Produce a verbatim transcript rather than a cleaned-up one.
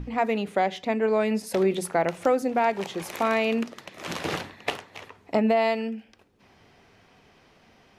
Didn't have any fresh tenderloins, so we just got a frozen bag, which is fine. And then